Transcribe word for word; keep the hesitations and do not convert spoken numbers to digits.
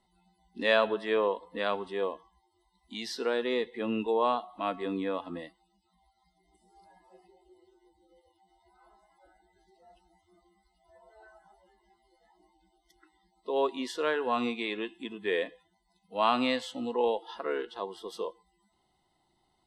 내 아버지여 내 아버지여 이스라엘의 병거와 마병이여 하며 또 이스라엘 왕에게 이르되 왕의 손으로 활을 잡으소서.